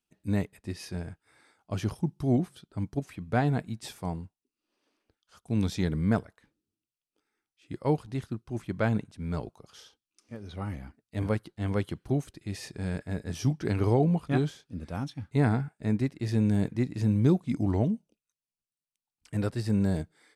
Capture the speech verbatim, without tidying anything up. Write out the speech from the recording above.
nee, het is, uh, als je goed proeft, dan proef je bijna iets van gecondenseerde melk. Als je je ogen dicht doet, proef je bijna iets melkigs. Ja, dat is waar, ja. En, ja. Wat, je, en wat je proeft is uh, uh, zoet en romig ja, dus. Inderdaad, ja. Ja, en dit is een, uh, dit is een Milky Oolong. En dat is een, uh,